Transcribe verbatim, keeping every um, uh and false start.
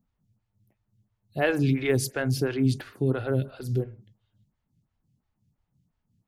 As Lydia Spencer reached for her husband.